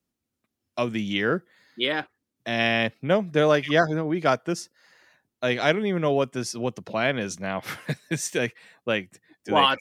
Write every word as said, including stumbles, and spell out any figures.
of the year. Yeah. And no, they're like, yeah, no, we got this. Like, I don't even know what this, what the plan is now. It's like, like, do well, they